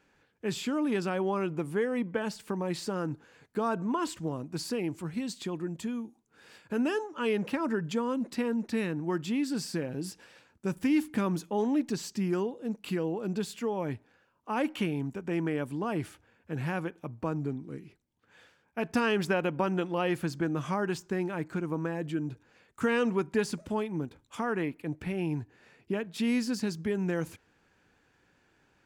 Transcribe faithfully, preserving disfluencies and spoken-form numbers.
As surely as I wanted the very best for my son, God must want the same for his children too. And then I encountered John ten ten, where Jesus says, "The thief comes only to steal and kill and destroy. I came that they may have life and have it abundantly." At times, that abundant life has been the hardest thing I could have imagined, crammed with disappointment, heartache, and pain. Yet Jesus has been there. Th-